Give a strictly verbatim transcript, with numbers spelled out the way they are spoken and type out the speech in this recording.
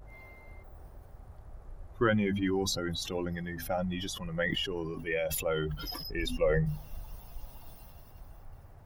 For any of you also installing a new fan, you just want to make sure that the airflow is flowing